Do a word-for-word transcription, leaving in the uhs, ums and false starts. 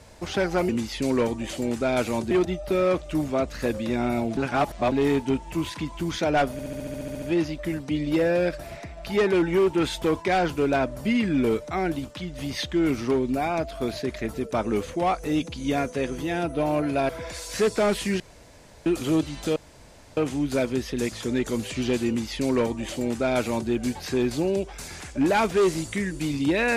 Chers amis, émission lors du sondage en auditeur, tout va très bien. On va parler de tout ce qui touche à la vésicule biliaire, qui est le lieu de stockage de la bile, un liquide visqueux jaunâtre sécrété par le foie et qui intervient dans la... C'est un sujet auditeurs. Vous avez sélectionné comme sujet d'émission lors du sondage en début de saison la vésicule biliaire.